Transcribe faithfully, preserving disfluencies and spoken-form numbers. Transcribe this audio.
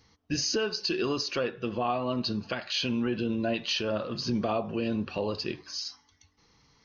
This serves to illustrate the violent and faction-ridden nature of Zimbabwean politics.